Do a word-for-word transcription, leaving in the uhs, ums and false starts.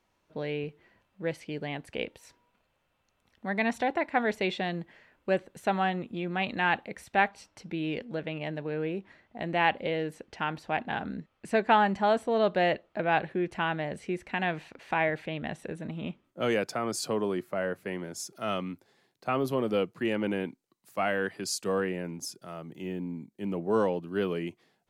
risky landscapes. We're going to start that conversation with someone you might not expect to be living in the W U I, and that is Tom Swetnam. So Colin, tell us a little bit about who Tom is. He's kind of fire famous, isn't he? Oh yeah, Tom is totally fire famous. Um, Tom is one of the preeminent fire historians um, in in the world, really.